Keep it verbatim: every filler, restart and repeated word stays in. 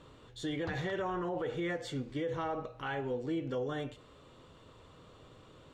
So you're going to head on over here to GitHub. I will leave the link.